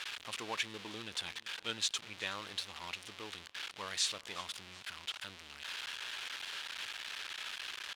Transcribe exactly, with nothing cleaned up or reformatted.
After watching the balloon attack, Ernest took me down into the heart of the building, where I slept the afternoon out and the night.